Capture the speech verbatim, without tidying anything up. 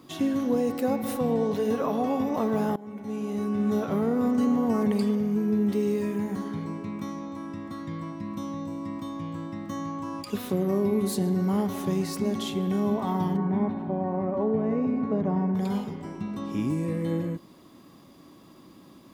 She'd wake up folded all around me in the early morning, dear. The furrows in my face let you know I'm not far away, but I'm not here.